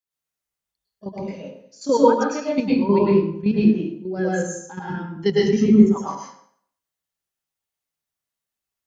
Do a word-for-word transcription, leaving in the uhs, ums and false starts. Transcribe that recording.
Okay. So what kept me going really was um, the dream itself.